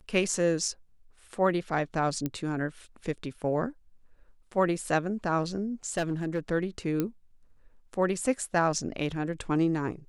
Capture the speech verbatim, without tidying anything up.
Cases forty-five thousand two hundred fifty-four, forty-seven thousand seven hundred thirty-two, forty-six thousand eight hundred twenty-nine.